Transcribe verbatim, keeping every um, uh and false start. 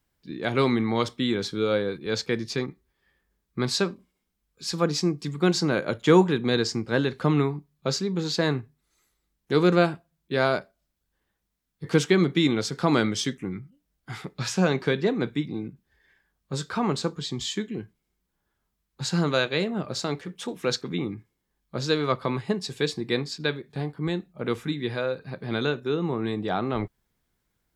jeg har lånt min mors bil og så videre, jeg, jeg skal de ting. Men så, så var de sådan, de begyndte sådan at, at joke lidt med det, sådan drille lidt, kom nu. Og så lige på så sagde han, jo ved du hvad, jeg, jeg kører sgu hjem med bilen, og så kommer jeg med cyklen. Og så havde han kørt hjem med bilen, og så kom han så på sin cykel, og så havde han været i Rema, og så havde han købt to flasker vin. Og så da vi var kommet hen til festen igen, så da, vi, da han kom ind, og det var fordi vi havde, han havde lavet væddemål med en af de andre om,